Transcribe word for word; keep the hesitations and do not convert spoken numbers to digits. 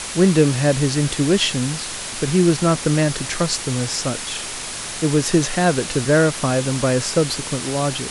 Wyndham had his intuitions, but he was not the man to trust them as such. It was his habit to verify them by a subsequent logic.